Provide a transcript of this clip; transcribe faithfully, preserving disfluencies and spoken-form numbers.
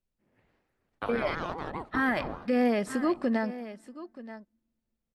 で、はい。で、すごくなんか、